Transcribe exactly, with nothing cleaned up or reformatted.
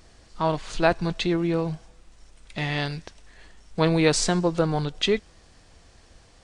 out of flat material, and when we assemble them on a jig,